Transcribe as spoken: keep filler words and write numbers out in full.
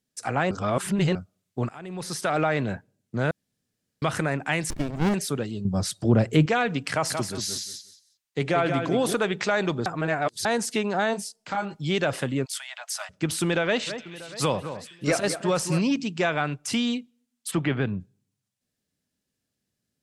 allein raffen hin und Animus ist da alleine, ne? Machen ein eins gegen eins oder irgendwas, Bruder. Egal wie krass, krass du bist. Du bist. Egal, Egal wie groß wie oder wie klein du bist. eins gegen eins kann jeder verlieren zu jeder Zeit. Gibst du mir da recht? So. Das ja, heißt, ja, du hast nie die Garantie zu gewinnen.